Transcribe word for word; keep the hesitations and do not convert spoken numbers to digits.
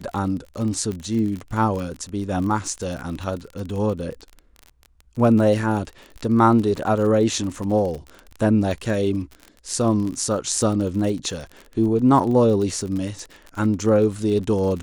and unsubdued power to be their master and had adored it. When they had demanded adoration from all, then there came some such son of nature who would not loyally submit, and drove the adored